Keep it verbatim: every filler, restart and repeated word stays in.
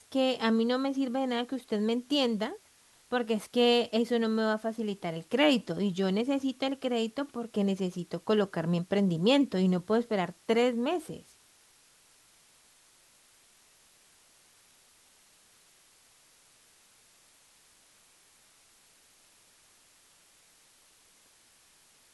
que a mí no me sirve de nada que usted me entienda, porque es que eso no me va a facilitar el crédito y yo necesito el crédito porque necesito colocar mi emprendimiento y no puedo esperar tres meses.